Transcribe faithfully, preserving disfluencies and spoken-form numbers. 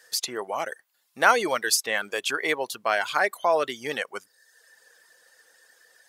to your water. Now you understand that you're able to buy a high-quality unit with